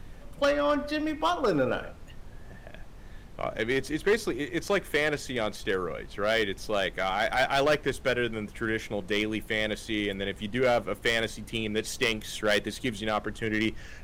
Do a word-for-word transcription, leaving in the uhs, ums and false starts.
Play on Jimmy Butler tonight. uh, I mean, it's it's basically it's like fantasy on steroids, right? It's like uh, I I like this better than the traditional daily fantasy. And then if you do have a fantasy team that stinks, right, this gives you an opportunity